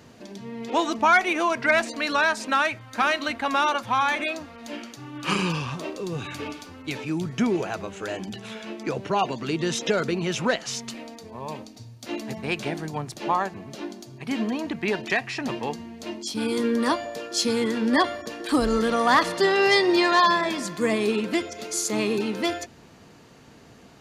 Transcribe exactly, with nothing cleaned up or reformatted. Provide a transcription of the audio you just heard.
Will the party who addressed me last night kindly come out of hiding? If you do have a friend, you're probably disturbing his rest. Oh, I beg everyone's pardon. I didn't mean to be objectionable. Chin up, chin up, put a little laughter in your eyes. Brave it, save it.